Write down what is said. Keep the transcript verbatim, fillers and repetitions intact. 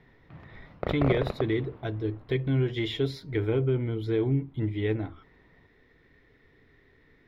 Klinger studied at the Technologisches Gewerbemuseum in Vienna.